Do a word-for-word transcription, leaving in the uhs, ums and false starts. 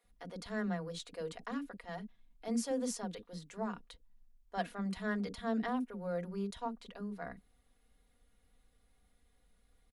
At the time I wished to go to Africa, and so the subject was dropped. But from time to time afterward we talked it over.